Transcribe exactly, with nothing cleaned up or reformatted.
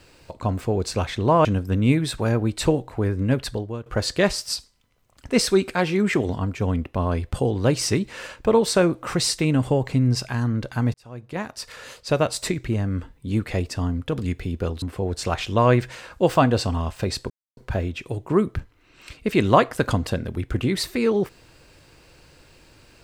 dot com forward slash large of the news, where we talk with notable WordPress guests. This week, as usual, I'm joined by Paul Lacey, but also Christina Hawkins and Amitai Ghat. So that's two p.m. U K time, W P Builds forward slash live, or find us on our Facebook page or group. If you like the content that we produce, feel